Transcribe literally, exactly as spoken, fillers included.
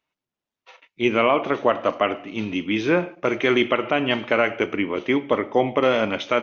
I de l'altra quarta part indivisa, perquè li pertany amb caràcter privatiu per compra en estat